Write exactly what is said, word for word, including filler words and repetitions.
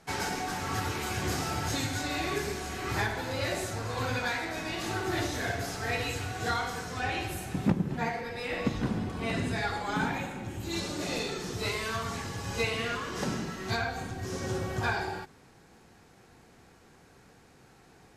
two two. After this, we're going to the back of the bench for push-ups. Ready? Drop your plates. Back of the bench. Hands out wide. Two two. Down, down, up, up.